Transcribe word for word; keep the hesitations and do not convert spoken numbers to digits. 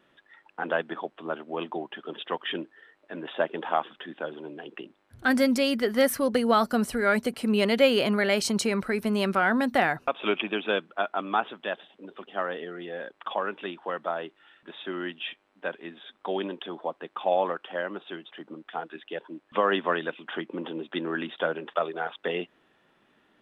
and I'd be hopeful that it will go to construction in the second half of two thousand nineteen. And indeed, this will be welcome throughout the community in relation to improving the environment there. Absolutely. There's a, a massive deficit in the Falcarragh area currently, whereby the sewage that is going into what they call or term a sewage treatment plant is getting very, very little treatment and has been released out into Ballynass Bay.